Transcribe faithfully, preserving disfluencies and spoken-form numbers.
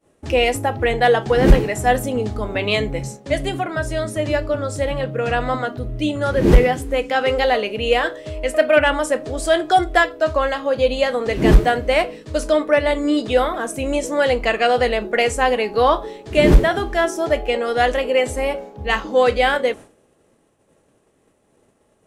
que esta prenda la puede regresar sin inconvenientes. Esta información se dio a conocer en el programa matutino de T V Azteca Venga la Alegría. Este programa se puso en contacto con la joyería donde el cantante pues compró el anillo. Asimismo, el encargado de la empresa agregó que en dado caso de que Nodal regrese la joya de